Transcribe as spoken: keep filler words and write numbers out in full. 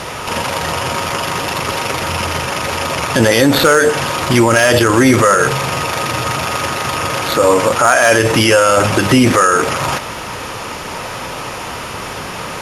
In the insert, you want to add your reverb. So I added the uh, the deverb.